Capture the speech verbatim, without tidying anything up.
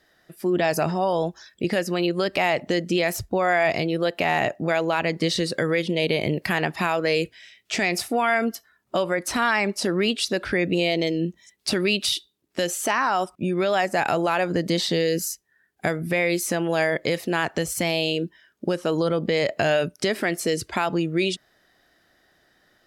food as a whole, because when you look at the diaspora and you look at where a lot of dishes originated and kind of how they transformed over time to reach the Caribbean and to reach the South, you realize that a lot of the dishes are very similar, if not the same, with a little bit of differences, probably regional.